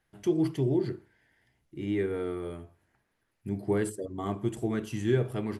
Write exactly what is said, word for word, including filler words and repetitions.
tout rouge, tout rouge. Et euh, donc, ouais, ça m'a un peu traumatisé. Après, moi, je